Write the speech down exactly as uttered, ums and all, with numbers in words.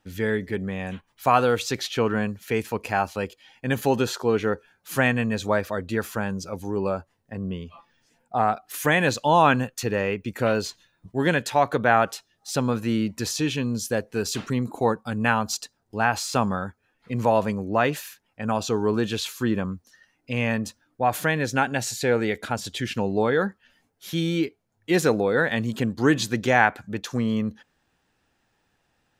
very good man, father of six children, faithful Catholic. And in full disclosure, Fran and his wife are dear friends of Rula and me. Uh, Fran is on today because we're going to talk about some of the decisions that the Supreme Court announced last summer involving life and also religious freedom. And while Fran is not necessarily a constitutional lawyer, he is a lawyer and he can bridge the gap between